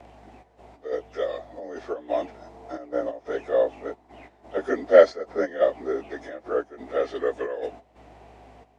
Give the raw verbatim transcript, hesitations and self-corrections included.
but uh, only for a month, and then I'll take off. But I couldn't pass that thing up, the, the camper, I couldn't pass it up at all.